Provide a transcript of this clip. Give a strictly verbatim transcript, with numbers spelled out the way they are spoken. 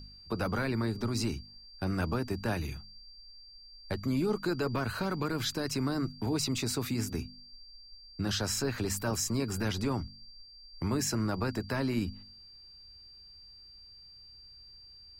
Подобрали моих друзей — Аннабет и Талию. От Нью-Йорка до Бар-Харбора в штате Мэн восемь часов езды. На шоссе хлестал снег с дождем. Мы с Аннабет и Талией